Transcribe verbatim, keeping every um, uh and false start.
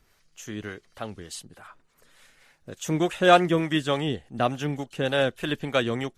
주의를 당부했습니다. 중국 해안경비정이 남중국해 내 필리핀과 영육